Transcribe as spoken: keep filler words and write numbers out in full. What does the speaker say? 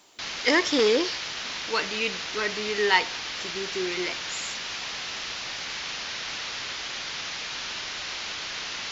Okay. What do you What do you like to do to relax?